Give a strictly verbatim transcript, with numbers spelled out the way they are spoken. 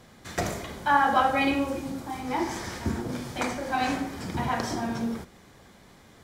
Uh, Bob Rainey will be playing next. Um, thanks for coming. I have some